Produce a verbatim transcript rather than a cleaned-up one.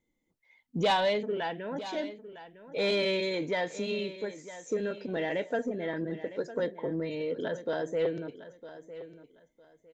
Ya ves la noche, eh, ya sí, pues si uno quiere arepas, generalmente pues puede comer, las puede hacer, no,